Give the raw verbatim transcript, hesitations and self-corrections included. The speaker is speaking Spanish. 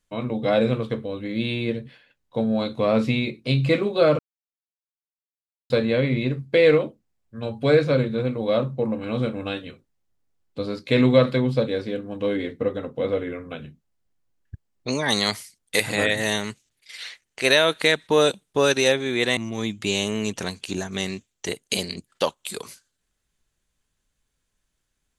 ¿no? En lugares en los que podemos vivir, como en cosas así. ¿En qué lugar te gustaría vivir, pero no puedes salir de ese lugar por lo menos en un año? Entonces, ¿qué lugar te gustaría así del mundo vivir, pero que no puedes salir en un año? Un año. Un año. Eh, creo que po- podría vivir en- muy bien y tranquilamente en Tokio.